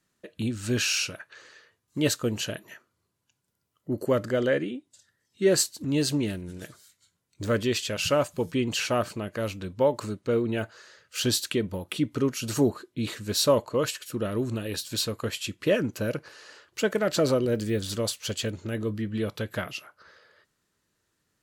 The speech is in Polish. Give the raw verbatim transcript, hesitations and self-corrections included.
i wyższe. Nieskończenie. Układ galerii jest niezmienny. Dwadzieścia szaf, po pięć szaf na każdy bok wypełnia wszystkie boki, prócz dwóch. Ich wysokość, która równa jest wysokości pięter, przekracza zaledwie wzrost przeciętnego bibliotekarza.